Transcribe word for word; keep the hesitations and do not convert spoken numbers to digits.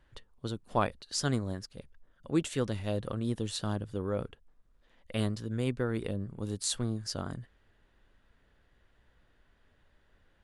was a quiet, sunny landscape, a wheat field ahead on either side of the road, and the Mayberry Inn with its swinging sign.